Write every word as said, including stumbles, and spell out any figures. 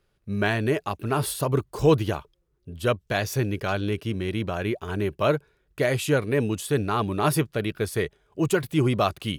میں نے اپنا صبر کھو دیا جب پیسے نکالنے کی میری باری آنے پر کیشیئر نے مجھ سے نامناسب طریقے سے اچٹتی ہوئی بات کی۔